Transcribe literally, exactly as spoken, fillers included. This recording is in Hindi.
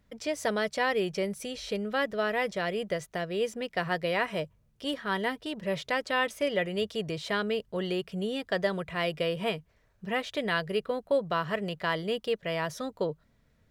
राज्य समाचार एजेंसी शिन्वा द्वारा जारी दस्तावेज़ में कहा गया है कि हालांकि भ्रष्टाचार से लड़ने की दिशा में उल्लेखनीय कदम उठाए गए हैं, भ्रष्ट नागरिकों को बाहर निकालने के प्रयासों को